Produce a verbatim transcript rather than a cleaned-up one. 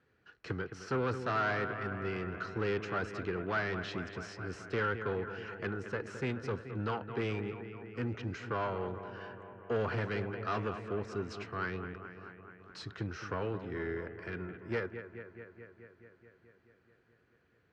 commits suicide, and then Claire tries to get away and she's just hysterical, and it's that sense of not being in control or having other forces trying to control you. And yeah,